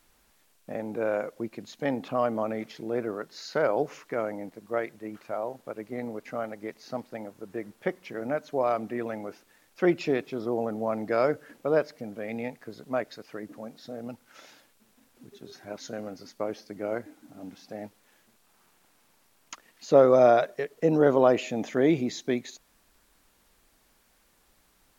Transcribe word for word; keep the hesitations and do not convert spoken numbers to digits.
And uh, we could spend time on each letter itself, going into great detail, but again, we're trying to get something of the big picture, and that's why I'm dealing with three churches all in one go, but that's convenient because it makes a three-point sermon, which is how sermons are supposed to go, I understand. So uh, in Revelation three, he speaks